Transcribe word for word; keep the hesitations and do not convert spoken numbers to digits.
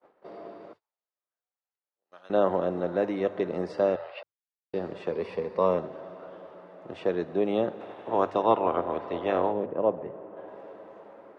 معناه أن الذي يقي الإنسان من شر الشيطان من شر الدنيا هو تضرعه والتجاهه لربه.